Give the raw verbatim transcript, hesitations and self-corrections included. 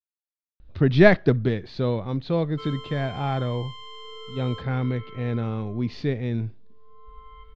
project a bit. So I'm talking to the cat Otto, young comic, and uh, we sitting